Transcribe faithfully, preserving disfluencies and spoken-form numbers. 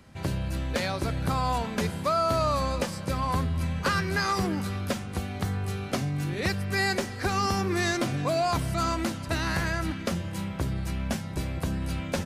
There's a calm before the storm. I know it's been coming for some time.